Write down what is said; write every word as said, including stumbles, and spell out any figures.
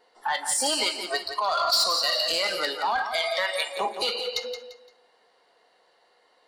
and seal it with cork so that air will not enter into it.